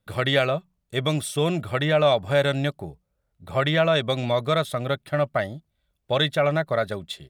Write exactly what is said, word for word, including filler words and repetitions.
ଘଡ଼ିଆଳ ଏବଂ ସୋନ୍ ଘଡ଼ିଆଳ ଅଭୟାରଣ୍ୟକୁ ଘଡ଼ିଆଳ ଏବଂ ମଗର ସଂରକ୍ଷଣ ପାଇଁ ପରିଚାଳନା କରାଯାଉଛି ।